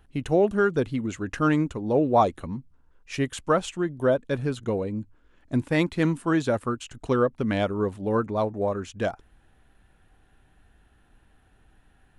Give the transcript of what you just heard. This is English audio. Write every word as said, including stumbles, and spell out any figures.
He told her that he was returning to Low Wycombe. She expressed regret at his going, and thanked him for his efforts to clear up the matter of Lord Loudwater's death.